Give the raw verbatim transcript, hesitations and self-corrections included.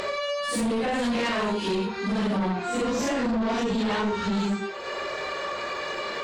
Ce n'est pas un karaoké, vraiment. C'est pour ça que moi je dis là reprise.